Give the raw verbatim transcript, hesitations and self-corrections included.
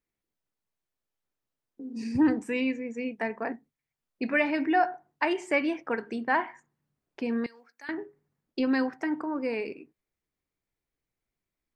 Sí, sí, sí, tal cual. Y por ejemplo, hay series cortitas que me gustan y me gustan como que